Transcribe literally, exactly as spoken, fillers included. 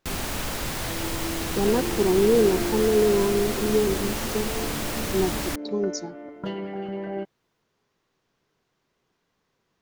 yanakuranye na Chameleone iyo bise Nakutunza.